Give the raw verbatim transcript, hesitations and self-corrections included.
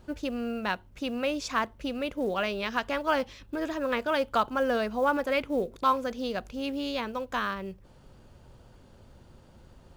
พิมพ์แบบพิมพ์ไม่ชัดพิมพ์ไม่ถูกอะไรอย่างเงี้ยค่ะแก้มก็เลยไม่รู้จะทำยังไงก็เลยก๊อปมาเลยเพราะว่ามันจะได้ถูกต้องสักทีกับที่พี่แยมต้องการ